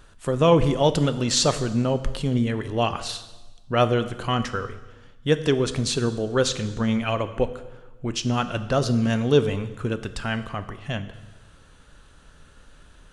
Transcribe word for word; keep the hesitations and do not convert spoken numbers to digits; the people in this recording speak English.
For though he ultimately suffered no pecuniary loss, rather the contrary, yet there was considerable risk in bringing out a book which not a dozen men living could at the time comprehend.